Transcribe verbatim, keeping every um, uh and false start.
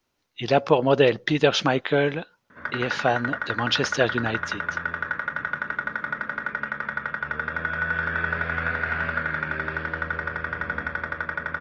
Il a pour modèle Peter Schmeichel et est fan de Manchester United.